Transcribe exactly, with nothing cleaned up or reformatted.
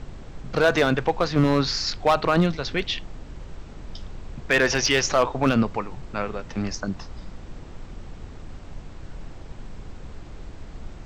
relativamente poco, hace unos cuatro años la Switch. Pero esa sí ha estado acumulando polvo, la verdad, en mi estante.